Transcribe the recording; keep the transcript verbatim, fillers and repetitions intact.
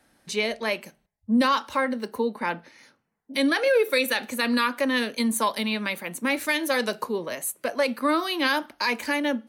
legit, like, not part of the cool crowd. And let me rephrase that because I'm not going to insult any of my friends. My friends are the coolest. But, like, growing up, I kind of